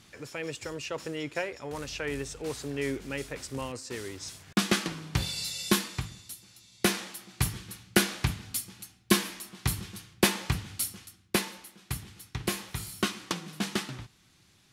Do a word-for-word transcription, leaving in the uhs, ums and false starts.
The famous drum shop in the U K, I want to show you this awesome new Mapex Mars series.